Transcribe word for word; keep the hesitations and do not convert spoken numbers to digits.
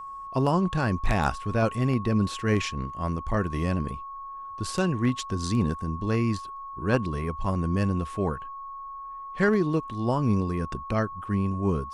A long time passed without any demonstration on the part of the enemy. The sun reached the zenith and blazed redly upon the men in the fort. Harry looked longingly at the dark green woods.